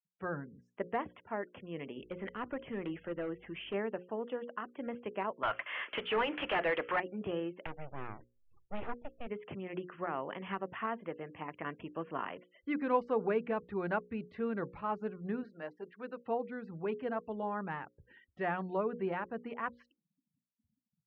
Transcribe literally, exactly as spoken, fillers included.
Burns. The Best Part community is an opportunity for those who share the Folgers optimistic outlook to join together to brighten days everywhere. We hope to see this community grow and have a positive impact on people's lives. You can also wake up to an upbeat tune or positive news message with the Folgers Waking Up Alarm app. Download the app at the App Store.